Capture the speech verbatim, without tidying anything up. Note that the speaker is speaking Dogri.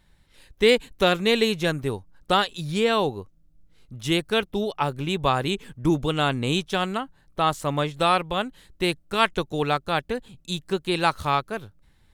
ते तरने लेई जंदे ओ तां इ'यै होग। जेकर तूं अगली बारी डुब्बना नेईं चाह्न्नां तां समझदार बन ते घट्ट कोला घट्ट इक केला खा कर।